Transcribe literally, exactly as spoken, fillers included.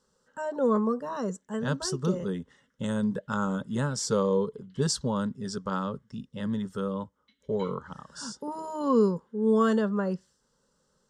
uh, normal guys. I Absolutely. Like it. And uh, yeah, so this one is about the Amityville Horror House. Ooh, one of my